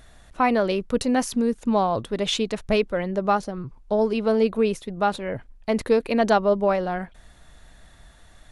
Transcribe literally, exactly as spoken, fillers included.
Finally, put in a smooth mold with a sheet of paper in the bottom, all evenly greased with butter, and cook in a double boiler.